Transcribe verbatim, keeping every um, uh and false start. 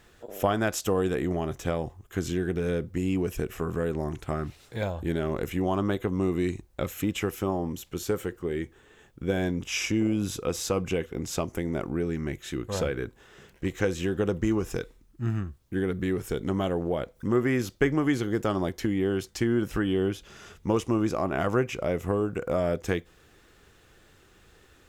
find that story that you want to tell, because you're going to be with it for a very long time. Yeah. You know, if you want to make a movie, a feature film specifically, then choose a subject and something that really makes you excited, right. because you're going to be with it. Mm-hmm. You're going to be with it no matter what. Movies, big movies will get done in like two years, two to three years. Most movies on average, I've heard, uh, take